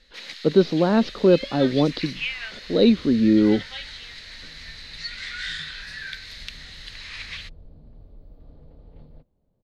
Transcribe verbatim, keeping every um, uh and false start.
But this last clip I want to play for you